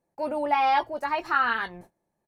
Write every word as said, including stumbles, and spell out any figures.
กูดูแล้วกูจะให้ผ่าน